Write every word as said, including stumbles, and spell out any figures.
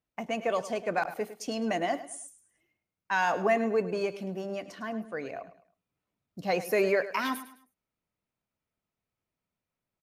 I think it'll take about fifteen minutes. Uh, when would be a convenient time for you? Okay, so you're asking